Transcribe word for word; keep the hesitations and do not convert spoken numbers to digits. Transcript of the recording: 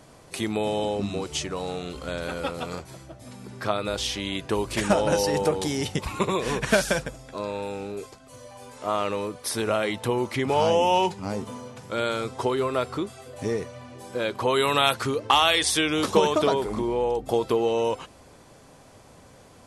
気ももちろん、えー、悲しい時も悲しい時、うん、あの辛い時も、はいはい、えー、こよなく、えええー、こよなく愛することをことを